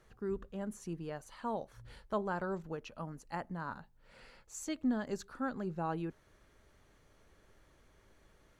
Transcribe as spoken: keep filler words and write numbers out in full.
Group and C V S Health, the latter of which owns Aetna. Cigna is currently valued